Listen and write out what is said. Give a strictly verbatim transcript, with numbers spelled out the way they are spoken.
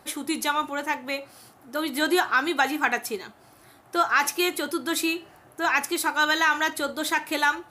সুতির জামা পরে থাকবে। তো যদিও আমি বাজি ফাটাচ্ছি না। তো আজকে চতুর্দশী, তো আজকে সকালবেলা আমরা চোদ্দো শাক খেলাম।